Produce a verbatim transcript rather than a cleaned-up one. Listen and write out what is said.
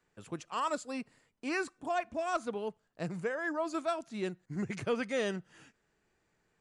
which honestly is quite plausible and very Rooseveltian because, again,